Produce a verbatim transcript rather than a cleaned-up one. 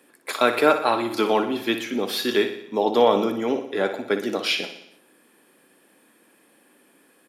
Kraka arrive devant lui vêtu d'un filet, mordant un oignon et accompagné d'un chien.